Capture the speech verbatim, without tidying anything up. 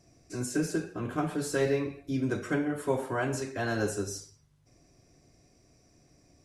insisted on confiscating even the printer for forensic analysis.